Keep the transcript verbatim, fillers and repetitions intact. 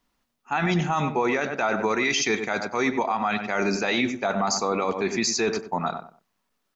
همین هم باید درباره شرکت‌هایی با عملکرد ضعیف در مسائل عاطفی صدق کند.